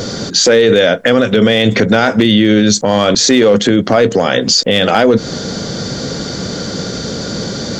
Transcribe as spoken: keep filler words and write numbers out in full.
say that eminent domain could not be used on C O two pipelines. And I would